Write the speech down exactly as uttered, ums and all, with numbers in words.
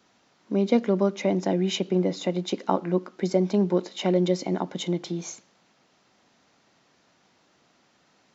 Major global trends are reshaping the strategic outlook, presenting both challenges and opportunities.